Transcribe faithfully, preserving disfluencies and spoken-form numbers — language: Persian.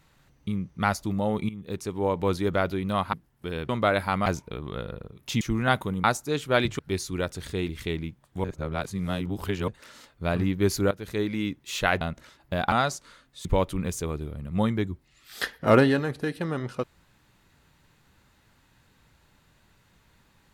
این مصدوما و این اتفاق بازی بد و اینا چون برای همه از چی شروع نکنیم هستش، ولی چون به صورت خیلی خیلی از این مایبو خجا ولی به صورت خیلی شدید از سپاتون استفاده کنید. ما این بگو. آره یه نکته که من میخواد